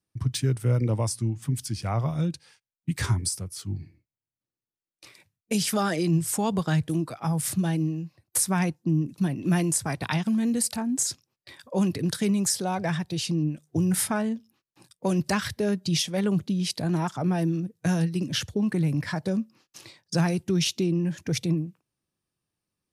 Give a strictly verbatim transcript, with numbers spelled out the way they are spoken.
amputiert werden. Da warst du fünfzig Jahre alt. Wie kam es dazu? Ich war in Vorbereitung auf meinen zweiten, mein, meinen zweite Ironman-Distanz. Und im Trainingslager hatte ich einen Unfall und dachte, die Schwellung, die ich danach an meinem äh, linken Sprunggelenk hatte, sei durch den, durch den